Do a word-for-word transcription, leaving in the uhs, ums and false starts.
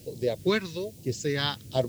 de acuerdo, que sea